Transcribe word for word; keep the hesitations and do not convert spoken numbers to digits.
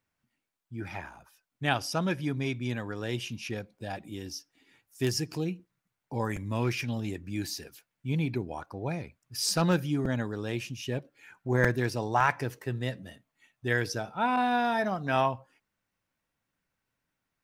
you have. Now, some of you may be in a relationship that is physically or emotionally abusive. You need to walk away. Some of you are in a relationship where there's a lack of commitment. There's a, ah, I don't know.